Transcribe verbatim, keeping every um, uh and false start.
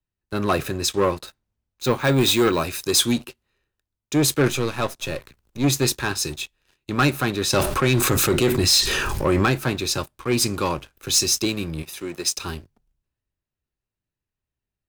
than life in this world. So how is your life this week? Do a spiritual health check. Use this passage. You might find yourself praying for forgiveness, or you might find yourself praising God for sustaining you through this time.